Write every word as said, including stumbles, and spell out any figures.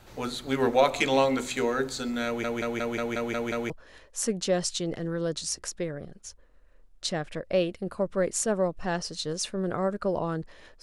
Was we were walking along the fjords, and uh, we, we, we, we, we, we, we Suggestion and religious experience. Chapter eight incorporates several passages from an article on